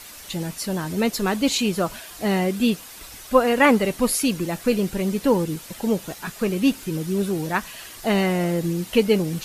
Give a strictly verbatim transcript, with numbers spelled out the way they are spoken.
nazionale, ma insomma ha deciso eh, di rendere possibile a quegli imprenditori o comunque a quelle vittime di usura eh, che denunciano